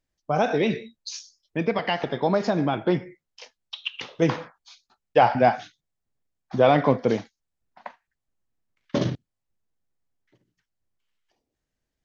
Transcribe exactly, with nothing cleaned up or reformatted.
Párate, ven. Vente para acá, que te come ese animal. Ven. Ven. Ya, ya. Ya la encontré.